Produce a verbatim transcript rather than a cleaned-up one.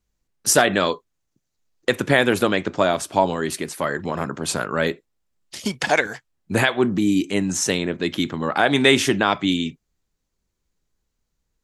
Side note, if the Panthers don't make the playoffs, Paul Maurice gets fired one hundred percent, right? He better. That would be insane if they keep him around. I mean, they should not be